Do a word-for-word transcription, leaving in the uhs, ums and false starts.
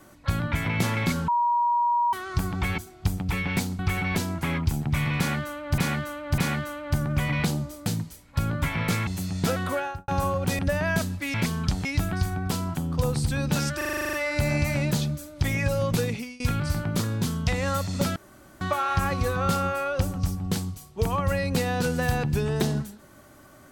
Roaring at eleven.